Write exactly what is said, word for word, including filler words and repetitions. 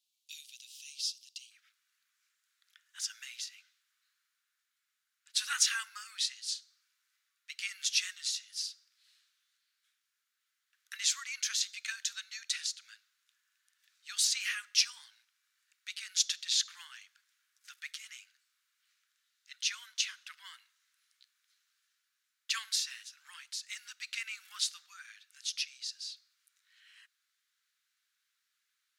over the face of the deep. That's amazing. So that's how Moses begins Genesis. And it's really interesting, if you go to the New Testament, you'll see how John begins to describe the beginning. In John chapter one, John says and writes, "In the beginning was the Word," that's Jesus,